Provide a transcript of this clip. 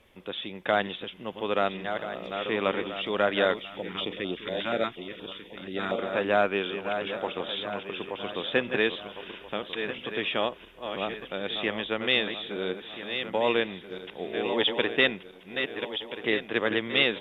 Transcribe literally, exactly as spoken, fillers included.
de cinc anys no podran fer la reducció horària com se feia fins ara, hi ha retallades en els pressupostos dels centres, tot això, si a més a més volen o es pretén que treballem més